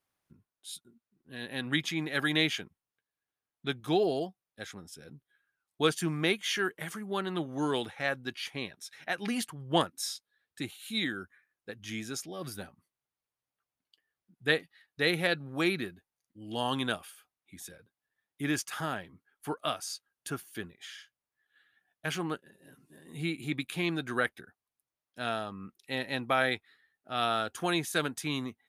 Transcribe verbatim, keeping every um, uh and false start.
and reaching every nation. The goal, Eshleman said, was to make sure everyone in the world had the chance, at least once, to hear that Jesus loves them. They, they had waited long enough, he said. It is time for us to finish. Eshleman, he, he became the director. Um, and, and by uh, twenty seventeen,